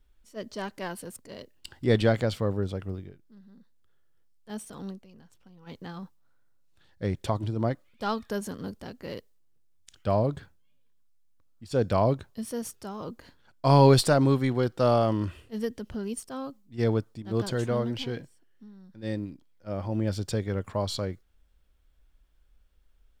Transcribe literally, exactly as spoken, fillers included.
Said Jackass is good. Yeah, Jackass Forever is like really good. Mm-hmm. That's the only thing that's playing right now. Hey, talking to the mic. Dog doesn't look that good. Dog? You said dog? It says dog. Oh, it's that movie with um. Is it the police dog? Yeah, with the that military dog and shit. Mm. And then uh, homie has to take it across like